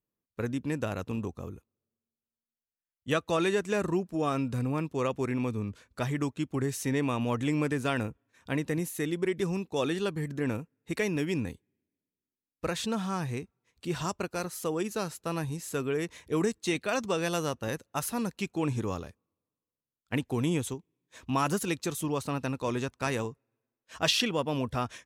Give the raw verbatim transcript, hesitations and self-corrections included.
प्रदीपने दारातून डोकावलं. या कॉलेजातल्या रूपवान धनवान पोरापोरींमधून काही डोकी पुढे सिनेमा मॉडेलिंगमध्ये जाणं आणि त्यांनी सेलिब्रिटी होऊन कॉलेजला भेट देणं हे काही नवीन नाही. प्रश्न हा आहे की हा प्रकार सवयीचा असतानाही सगळे एवढे चेकाळत बघायला जात आहेत असा नक्की कोण हिरो आलाय. आणि कोणीही असो, माझंच लेक्चर सुरू असताना त्यानं कॉलेजात काय यावं? असशील बाबा मोठा,